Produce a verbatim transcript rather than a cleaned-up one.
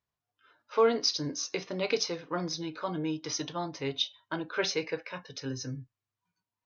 For instance, if the negative runs an economy disadvantage and a critic of capitalism.